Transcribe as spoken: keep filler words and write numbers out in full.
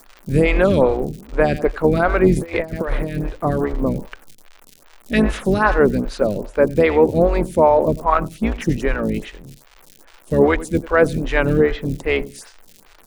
They know that the calamities they apprehend are remote, and flatter themselves that they will only fall upon future generations, for which the present generation takes